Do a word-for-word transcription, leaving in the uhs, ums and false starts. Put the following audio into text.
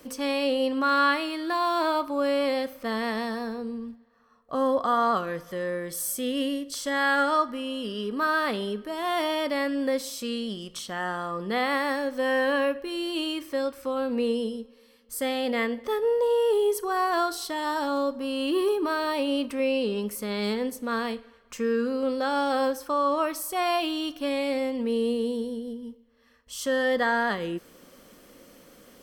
maintain my love with them. O Arthur's seat shall be my bed, and the sheet shall never be filled for me. Saint Anthony's well shall be my drink, since my true love's forsaken me. Should I